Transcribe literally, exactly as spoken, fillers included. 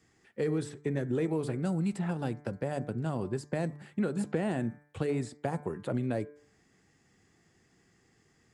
It was in the label was like, no, we need to have like the band, but no, this band, you know, this band plays backwards. I mean, like